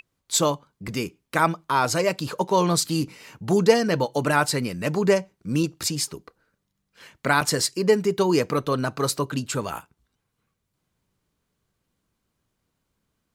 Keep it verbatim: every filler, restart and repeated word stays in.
Co, kdy, kam a za jakých okolností bude nebo obráceně nebude mít přístup. Práce s identitou je proto naprosto klíčová.